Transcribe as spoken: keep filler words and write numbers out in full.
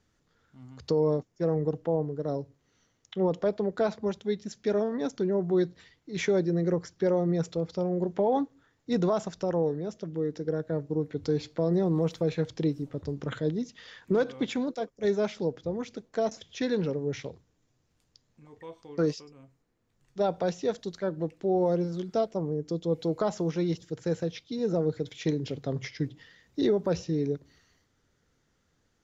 mm-hmm. кто в первом групповом играл. Вот, поэтому Кас может выйти с первого места, у него будет еще один игрок с первого места во втором групповом, и два со второго места будет игрока в группе, то есть вполне он может вообще в третий потом проходить. Но mm-hmm. это почему так произошло? Потому что Кас в челленджер вышел. Ну, похоже, то есть, что да. Да, посев тут как бы по результатам, и тут вот у Каса уже есть ФЦС очки за выход в челленджер, там чуть-чуть, и его посеяли.